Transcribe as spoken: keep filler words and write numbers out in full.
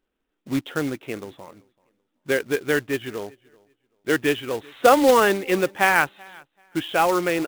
we turn the candles on. They're, they're digital. They're digital. Someone in the past who shall remain